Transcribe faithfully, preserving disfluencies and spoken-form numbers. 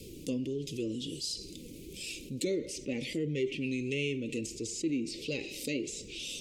bumbled villagers. Goats bat her matronly name against the city's flat face,